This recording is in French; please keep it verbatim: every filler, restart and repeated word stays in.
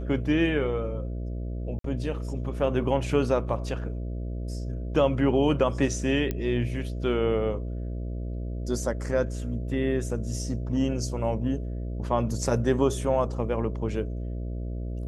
côté, euh, on peut dire qu'on peut faire de grandes choses à partir d'un bureau, d'un P C et juste euh, de sa créativité, sa discipline, son envie, enfin de sa dévotion à travers le projet.